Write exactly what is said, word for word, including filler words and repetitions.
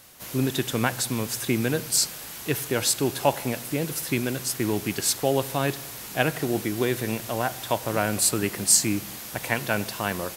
limited to a maximum of three minutes. If they are still talking at the end of three minutes, they will be disqualified. Erica will be waving a laptop around so they can see a countdown timer.